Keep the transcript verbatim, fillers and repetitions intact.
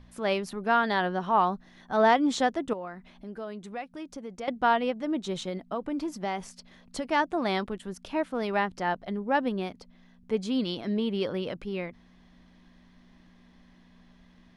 slaves were gone out of the hall, Aladdin shut the door, and going directly to the dead body of the magician, opened his vest, took out the lamp which was carefully wrapped up, and rubbing it, the genie immediately appeared.